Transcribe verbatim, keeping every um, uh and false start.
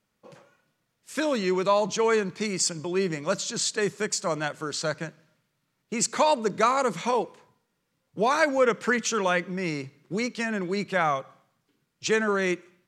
fill you with all joy and peace and believing. Let's just stay fixed on that for a second. He's called the God of hope. Why would a preacher like me, week in and week out, generate